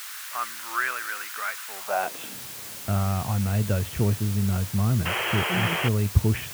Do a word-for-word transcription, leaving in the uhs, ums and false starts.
I'm really, really grateful that uh, I made those choices in those moments to actually push